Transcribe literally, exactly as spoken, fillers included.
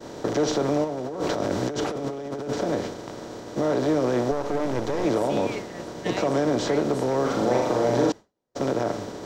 just at a normal work time. We just couldn't believe it had finished. You know, they walk around the days almost. They come in and sit at the board and walk around. And it happened.